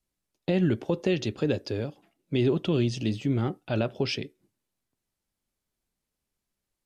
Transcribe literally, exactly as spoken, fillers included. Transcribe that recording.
Elle le protège des prédateurs, mais autorise les humains à l'approcher.